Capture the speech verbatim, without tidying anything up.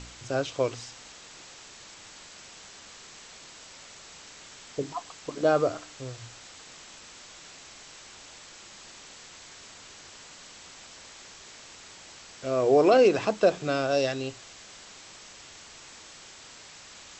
متنساهاش خالص. في المواقف كلها بقى. مم. اه والله حتى احنا يعني